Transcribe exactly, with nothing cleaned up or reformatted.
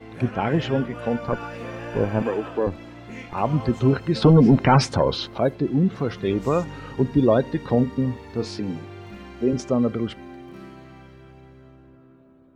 gitarrisch schon gekonnt habe, da haben wir oft mal Abende durchgesungen im Gasthaus. Heute unvorstellbar und die Leute konnten das singen. Wenn es dann ein bisschen